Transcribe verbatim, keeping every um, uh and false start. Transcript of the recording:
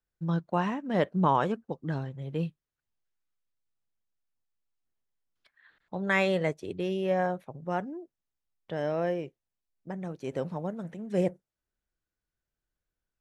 Mà quá mệt mỏi với cuộc đời này đi. Hôm nay là chị đi, ơ, phỏng vấn. Trời ơi, ban đầu chị tưởng phỏng vấn bằng tiếng Việt.